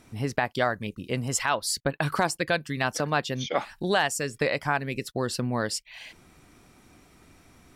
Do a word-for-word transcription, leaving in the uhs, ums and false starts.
in his backyard, maybe in his house, but across the country, not so much, and sure. less as the economy gets worse and worse.